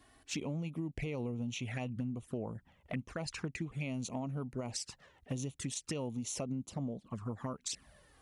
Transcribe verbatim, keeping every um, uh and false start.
She only grew paler than she had been before, and pressed her two hands on her breast as if to still the sudden tumult of her heart.